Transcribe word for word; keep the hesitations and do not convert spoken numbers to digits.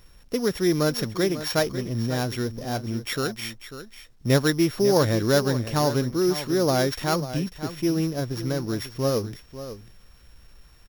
They were three months of great excitement in Nazareth Avenue Church. Never before had Reverend Calvin Bruce realized how deep the feeling of his members flowed.